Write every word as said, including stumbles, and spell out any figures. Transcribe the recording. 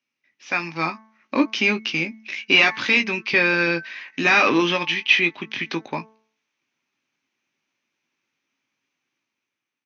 Ça me va. Ok, ok. Et après, donc euh, là, aujourd'hui, tu écoutes plutôt quoi?